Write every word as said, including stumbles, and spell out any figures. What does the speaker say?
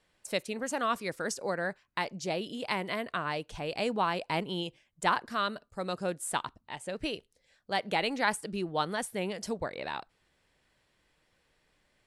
It's fifteen percent off your first order at J-E-N-N-I-K-A-Y-N-E dot com, promo code S O P, S O P. Let getting dressed be one less thing to worry about.